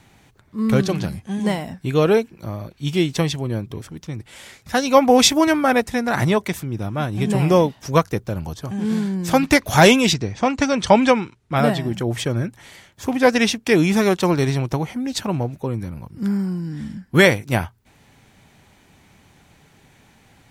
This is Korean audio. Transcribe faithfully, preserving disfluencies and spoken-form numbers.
음. 결정장애. 음. 네. 이거를 어 이게 이천십오 년 또 소비 트렌드. 사실 이건 뭐 십오 년 만의 트렌드는 아니었겠습니다만 이게 네. 좀 더 부각됐다는 거죠. 음. 선택 과잉의 시대. 선택은 점점 많아지고 네. 있죠. 옵션은. 소비자들이 쉽게 의사결정을 내리지 못하고 햄리처럼 머뭇거린다는 겁니다. 음. 왜냐?